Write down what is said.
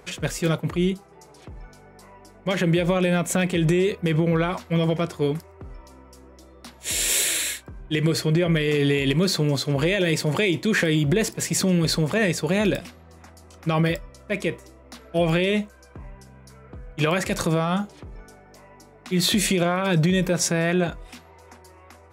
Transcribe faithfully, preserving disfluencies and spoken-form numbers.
Merci, on a compris. Moi, j'aime bien voir les nains de cinq L D, mais bon, là, on n'en voit pas trop. Les mots sont durs, mais les, les mots sont, sont réels, hein, ils sont vrais, ils touchent, ils blessent parce qu'ils sont, ils sont vrais, ils sont réels. Non, mais t'inquiète. En vrai, il en reste quatre-vingts. Il suffira d'une étincelle